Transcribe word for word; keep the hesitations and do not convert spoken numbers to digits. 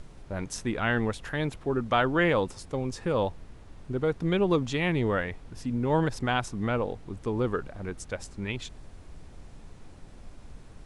Thence the iron was transported by rail to Stones Hill, and about the middle of January, this enormous mass of metal was delivered at its destination.